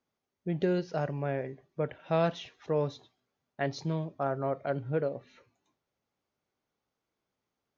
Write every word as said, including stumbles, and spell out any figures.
Winters are mild, but harsh frost and snow are not unheard of.